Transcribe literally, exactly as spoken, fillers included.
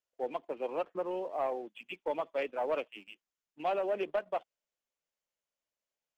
کومک ته ضرورت لرو او جدي کومک باید راورسیږي. ما له ولې بدبخت